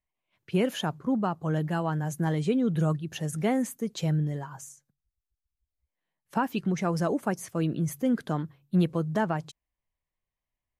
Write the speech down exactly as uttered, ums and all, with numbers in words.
Pierwsza próba polegała na znalezieniu drogi przez gęsty, ciemny las. Fafik musiał zaufać swoim instynktom i nie poddawać